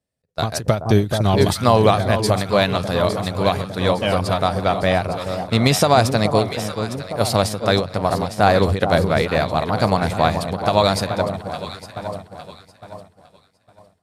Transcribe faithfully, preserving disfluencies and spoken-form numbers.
Matsi päättyy yksi nolla. yksi nolla, että se on niin ennalta jo niin lahjattu joukko, että saadaan hyvää P R. Niin missä vaiheessa, niin kuin, jossain vaiheessa tajuatte varmaan, että tämä ei ollut hirveän hyvä idea varmaan aika monessa vaiheessa, mutta tavallaan se, että